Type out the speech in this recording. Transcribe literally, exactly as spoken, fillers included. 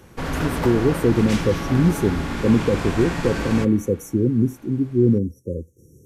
Die Röhre sollte man verschließen, damit der Geruch der Kanalisation nicht in die Wohnung steigt.